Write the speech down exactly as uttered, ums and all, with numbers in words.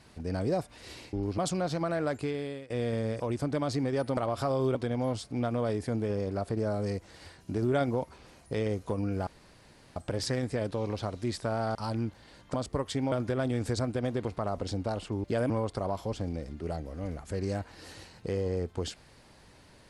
de Navidad. Pues más una semana en la que eh, Horizonte Más Inmediato ha trabajado duro. Tenemos una nueva edición de la Feria de, de Durango eh, con la presencia de todos los artistas han más próximos durante el año incesantemente pues para presentar su y además nuevos trabajos en, en Durango, ¿no? En la feria, eh, pues